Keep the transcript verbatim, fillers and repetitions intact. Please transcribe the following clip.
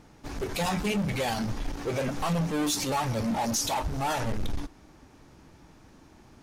The campaign began with an unopposed landing on Staten Island.